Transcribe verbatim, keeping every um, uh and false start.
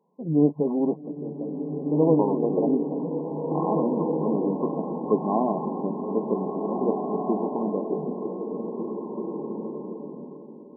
No es seguro. Pero bueno, no es para mí. Pues nada, es recomendación.